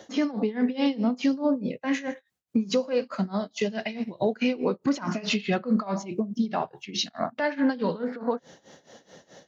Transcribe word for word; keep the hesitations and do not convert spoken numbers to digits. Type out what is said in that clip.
听懂别人，别人也能听懂你，但是你就会可能觉得，哎，我 OK，我不想再去学更高级、更地道的句型了。但是呢，有的时候